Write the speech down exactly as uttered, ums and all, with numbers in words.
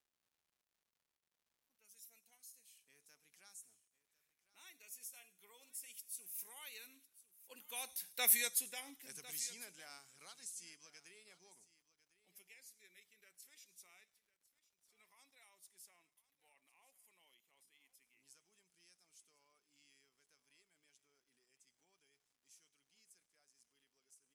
Und das ist fantastisch. Это прекрасно. Nein, das ist ein Grund, sich zu freuen und Gott dafür zu danken. Это причина для радости и благодарения Богу. Und vergessen wir nicht, in der Zwischenzeit sind noch andere ausgesandt worden, auch von euch aus der E C G. Не забудем при этом, что и в это время между или эти годы еще другие церкви здесь были благословены